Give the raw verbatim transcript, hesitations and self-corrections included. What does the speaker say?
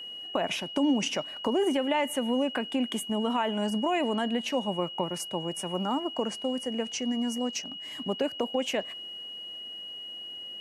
Перше, тому що коли з'являється велика кількість нелегальної зброї, вона для чого використовується? Вона використовується для вчинення злочину. Бо той, хто хоче